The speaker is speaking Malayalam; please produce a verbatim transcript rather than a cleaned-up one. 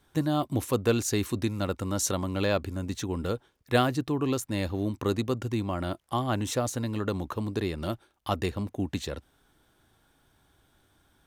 ലഫ്തന മുഫദ്ദൽ സെയ്ഫുദ്ദീൻ നടത്തുന്ന ശ്രമങ്ങളെ അഭിനന്ദിച്ചുകൊണ്ട് രാജ്യത്തോടുള്ള സ്നേഹവും പ്രതിബദ്ധതയുമാണ് ആ അനുശാസനങ്ങളുടെ മുഖമുദ്രയെന്ന് അദ്ദേഹം കൂട്ടിച്ചേർത്തു.